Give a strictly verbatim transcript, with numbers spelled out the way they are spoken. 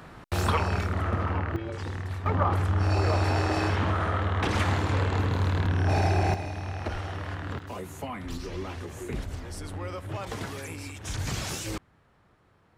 I find your lack of faith. This is where the fun begins.